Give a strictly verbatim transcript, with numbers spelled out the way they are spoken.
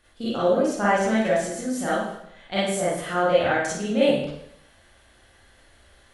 He always buys my dresses himself and says how they are to be made.